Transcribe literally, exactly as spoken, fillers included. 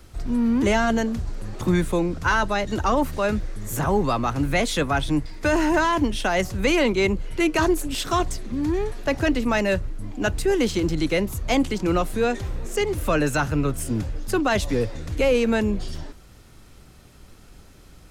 Mhm. Lernen, Prüfung, arbeiten, aufräumen, sauber machen, Wäsche waschen, Behördenscheiß, wählen gehen, den ganzen Schrott. Mhm. Dann könnte ich meine natürliche Intelligenz endlich nur noch für sinnvolle Sachen nutzen. Zum Beispiel gamen,